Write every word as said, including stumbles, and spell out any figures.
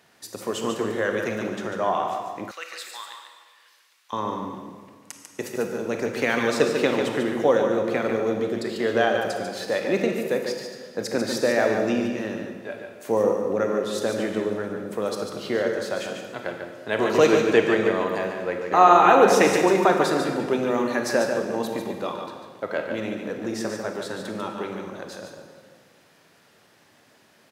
It's the first one to repair everything, then we turn it off. And click is fine. Um, if the, like the piano, let's say the piano was pre-recorded, real piano, it would be good to hear that if it's going to stay. Anything fixed that's going to stay, I would leave in yeah, yeah. for whatever stems you're delivering for us to hear at the session. Okay, okay. And everyone click, usually, they bring their own headset? Like, like uh, I would say twenty-five percent of people bring their own headset, but most people don't. Okay. Meaning at least seventy-five percent do not bring their own headset.